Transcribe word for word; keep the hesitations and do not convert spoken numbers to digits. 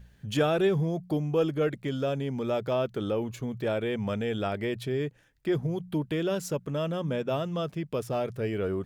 જ્યારે હું કુંભલગઢ કિલ્લાની મુલાકાત લઉં છું ત્યારે મને લાગે છે કે હું તૂટેલા સપનાના મેદાનમાંથી પસાર થઈ રહ્યો છું.